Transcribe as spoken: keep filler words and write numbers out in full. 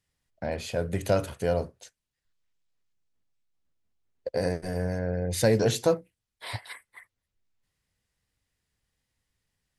ماشي، هديك ثلاث اختيارات. آه... سيد قشطة،